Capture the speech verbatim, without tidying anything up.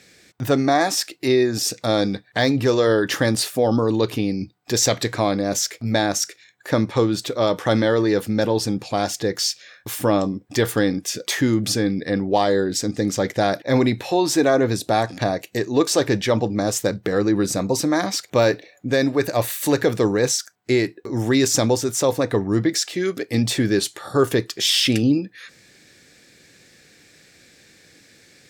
The mask is an angular, transformer-looking, Decepticon-esque mask composed uh, primarily of metals and plastics from different tubes and, and wires and things like that. And when he pulls it out of his backpack, it looks like a jumbled mess that barely resembles a mask. But then with a flick of the wrist, it reassembles itself like a Rubik's Cube into this perfect sheen.